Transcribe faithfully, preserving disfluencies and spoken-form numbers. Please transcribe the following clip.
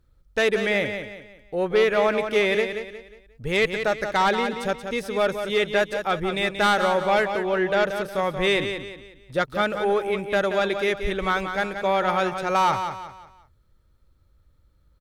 सत्तरिमे Oberon केर भेंट तत्कालीन छत्तीस वर्षीय डच अभिनेता रॉबर्ट वोल्डर्स सँ भेल जखन ओ इंटरवल के फिल्मांकन कऽ रहल छलाह।